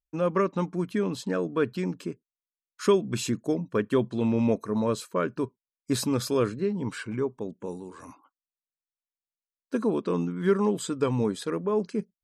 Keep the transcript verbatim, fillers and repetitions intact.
На обратном пути он снял ботинки, шел босиком по теплому мокрому асфальту и с наслаждением шлепал по лужам. Так вот, он вернулся домой с рыбалки